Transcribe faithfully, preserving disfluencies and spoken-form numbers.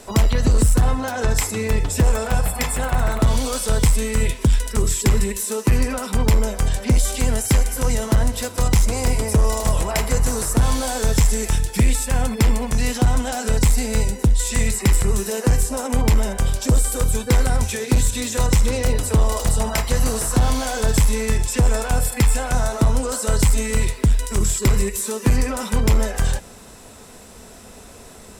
اگه دوستم نداشتی چرا رفتی تنهام گذاشتی روش شدی تو بی بهونه هیچکی مثل توی من که پاس نیست تو اگه دوستم نداشتی پیشم میموندی غم نداشتی چیزی تو دلت نمونه جز تو تو دلم که هیچکی جاش نیست تو تو اگه دوستم نداشتی چرا رفتی تنهام گذاشتی روش شدی تو بی بهونه